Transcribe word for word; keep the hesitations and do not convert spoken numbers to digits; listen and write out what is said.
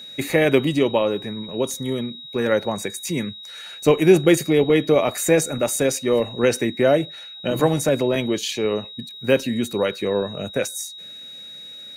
we had a video about it in what's new in Playwright one sixteen. So it is basically a way to access and assess your REST A P I uh, from inside the language uh, that you use to write your uh, tests.